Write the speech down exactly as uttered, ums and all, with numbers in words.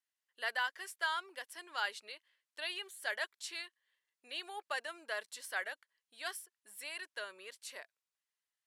لداخس تام گژھن واجنہِ ترٛیٚیم سڑک چھِ نیمو پدم درچہ سڑک یۄس زیر تعمیٖر چھےٚ۔